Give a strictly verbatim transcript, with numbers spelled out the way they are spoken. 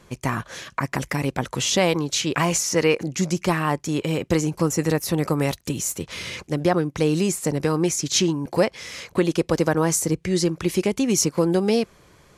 a calcare i palcoscenici, a essere giudicati e presi in considerazione come artisti. Ne abbiamo in playlist, ne abbiamo messi cinque, quelli che potevano essere più esemplificativi secondo me